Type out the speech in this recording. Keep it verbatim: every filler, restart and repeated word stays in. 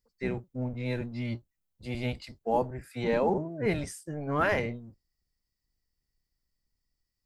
ter com o dinheiro de, de gente pobre, fiel, eles não é.